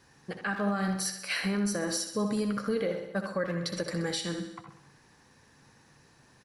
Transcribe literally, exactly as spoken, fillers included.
Abilene, Kansas will be included, according to the Commission.